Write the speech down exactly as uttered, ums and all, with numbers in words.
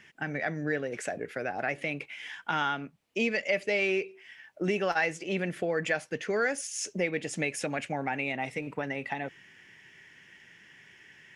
I'm I'm really excited for that. I think um, even if they legalized even for just the tourists, they would just make so much more money. And I think when they kind of